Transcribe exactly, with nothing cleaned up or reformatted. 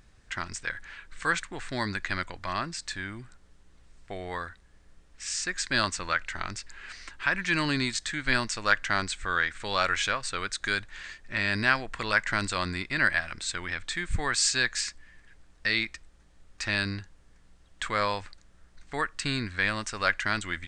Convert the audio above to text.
electrons there. First we'll form the chemical bonds, two, four, six valence electrons. Hydrogen only needs two valence electrons for a full outer shell, so it's good. And now we'll put electrons on the inner atoms. So we have two, four, six, eight, ten, twelve, fourteen valence electrons. We've